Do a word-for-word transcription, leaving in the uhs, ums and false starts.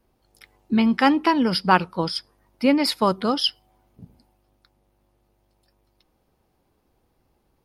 Me encantan los barcos. ¿Tienes fotos?